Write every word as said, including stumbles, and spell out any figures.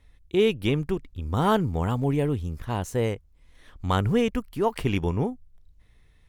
এই গে'মটোত ইমান মৰামৰি আৰু হিংসা আছে। মানুহে এইটো কিয় খেলিবনো?